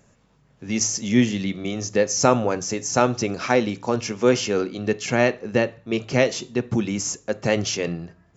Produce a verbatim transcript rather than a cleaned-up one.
This usually means that someone said something highly controversial in the thread that may catch the police's attention.